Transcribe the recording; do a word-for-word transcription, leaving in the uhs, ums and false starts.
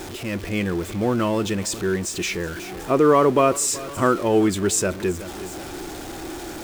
campaigner with more knowledge and experience to share. Other Autobots aren't always receptive.